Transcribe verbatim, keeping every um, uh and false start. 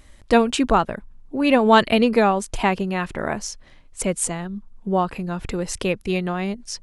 "Don't you bother. We don't want any girls tagging after us," said Sam, walking off to escape the annoyance.